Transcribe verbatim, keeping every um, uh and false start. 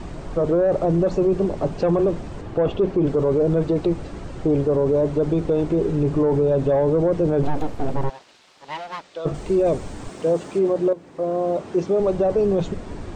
कर रहे हो यार, अंदर से भी तुम अच्छा मतलब पॉजिटिव फील करोगे, एनर्जेटिक फील करोगे यार। जब भी कहीं पे निकलोगे या जाओगे बहुत एनर्जेटिक फील करोगे। टर्फ की यार, टर्फ की मतलब आ, इसमें मत ज़्यादा इन्वेस्टमेंट